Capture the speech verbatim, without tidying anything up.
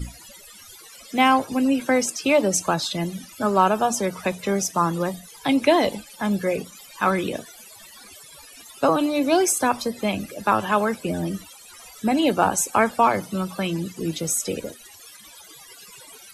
Now, when we first hear this question, a lot of us are quick to respond with, "I'm good, I'm great, how are you?" But when we really stop to think about how we're feeling, many of us are far from the claim we just stated.